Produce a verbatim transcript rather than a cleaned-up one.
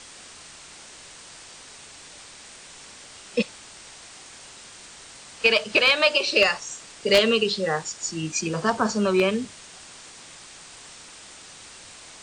Cre créeme que llegas. Créeme que llegas. Si, si lo estás pasando bien,